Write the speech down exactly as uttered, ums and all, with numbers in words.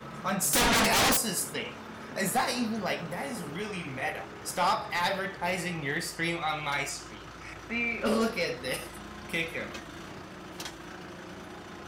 on someone else's thing. Is that even like, that is really meta. Stop advertising your stream on my stream. See, look at this. Kick him.